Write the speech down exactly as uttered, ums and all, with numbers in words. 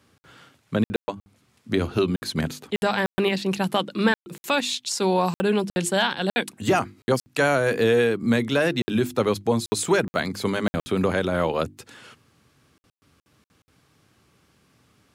Men idag, vi har hur mycket som helst. Idag är man ersinkrattad. Men först så har du något att säga, eller hur? Ja, jag ska eh, med glädje lyfta vår sponsor Swedbank som är med oss under hela året.